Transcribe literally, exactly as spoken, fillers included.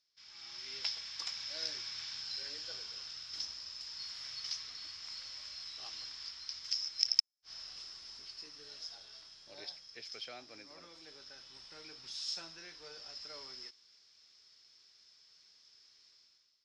ಎಷ್ಟು ಪ್ರಶಾಂತ ಬಂದಿತ್ತು ನೋಡುವಾಗಲೇ ಗೊತ್ತಾಯ್ತು. ಮುಟ್ಟಾಗಲೇ ಬುಸ್ ಅಂದರೆ ಹತ್ರ ಹೋಗಿ